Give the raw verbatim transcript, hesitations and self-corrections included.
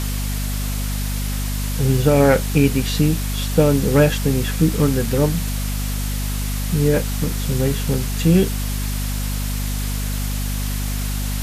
Bizarre A D C, stunned, resting his foot on the drum. Yeah, that's a nice one too.